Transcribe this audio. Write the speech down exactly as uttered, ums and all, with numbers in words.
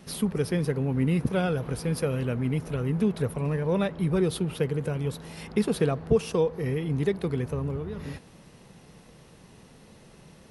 Su presencia como ministra, la presencia de la ministra de Industria, Fernanda Cardona, y varios subsecretarios. ¿Eso es el apoyo eh, indirecto que le está dando el gobierno?